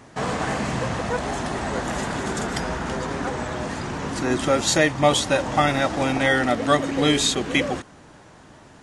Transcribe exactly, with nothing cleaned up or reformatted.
So I've saved most of that pineapple in there, and I've broke it loose so people